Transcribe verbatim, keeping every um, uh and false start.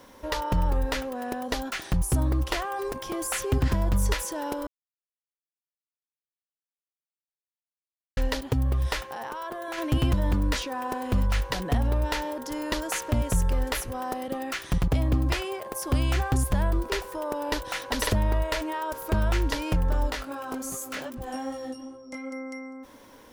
Water where the sun can kiss you head to toe. I ought even try. Whenever I do, the space gets wider in between us than before. I'm staring out from deep across the bed.